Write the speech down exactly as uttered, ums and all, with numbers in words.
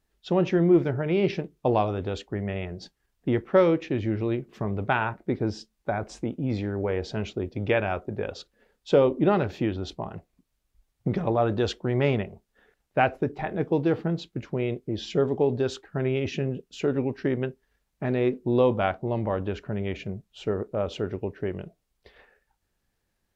So once you remove the herniation, a lot of the disc remains. The approach is usually from the back because that's the easier way essentially to get out the disc. So you don't have to fuse the spine. You've got a lot of disc remaining. That's the technical difference between a cervical disc herniation surgical treatment and a low back lumbar disc herniation sur uh, surgical treatment.